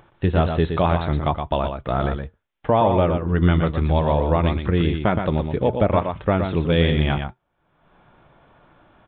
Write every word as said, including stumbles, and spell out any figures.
sisälsi siis kahdeksan kappaletta, eli Prowler, Remember Tomorrow, Running Free, Phantom of the Opera, Transylvania,